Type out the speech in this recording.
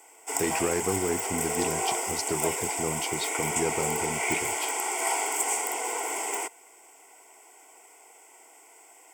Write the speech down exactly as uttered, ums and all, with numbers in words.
They drive away from the village as the rocket launches from the abandoned village.